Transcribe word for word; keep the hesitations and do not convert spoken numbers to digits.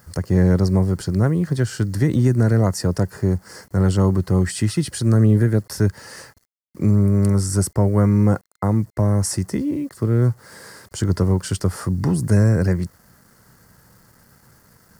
takie rozmowy przed nami, chociaż dwie i jedna relacja, o tak należałoby to uściślić. Przed nami wywiad z zespołem Ampa City, który przygotował Krzysztof Buzderewicz.